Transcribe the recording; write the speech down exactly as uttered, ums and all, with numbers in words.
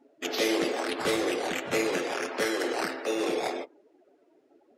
Alien, alien, alien, alien.